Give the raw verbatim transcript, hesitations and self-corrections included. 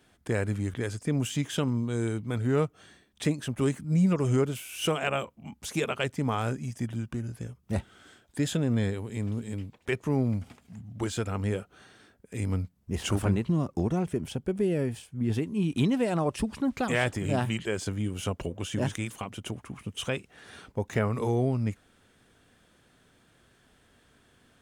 Det er det virkelig. Altså, det er musik, som øh, man hører ting, som du ikke... Lige når du hører det, så er der, sker der rigtig meget i det lydbillede der. Ja. Det er sådan en, en, en bedroom wizard, ham her, Amon. Ja, så fra nitten otteoghalvfems, så bevæger vi os ind i indeværende årtusinde, Claus. Ja, det er helt ja. vildt. Altså, vi er jo så progressive. Ja. Det skete frem til to tusind og tre, hvor Karen O, Nick